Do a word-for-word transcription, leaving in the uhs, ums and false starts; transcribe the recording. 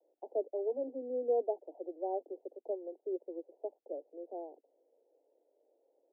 I said, a woman who knew no better had advised me to come and see if there was a soft place in his heart.